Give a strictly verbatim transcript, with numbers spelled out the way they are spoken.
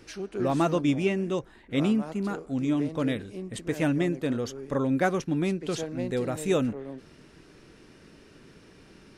Lo amado viviendo en íntima unión con Él, especialmente en los prolongados momentos de oración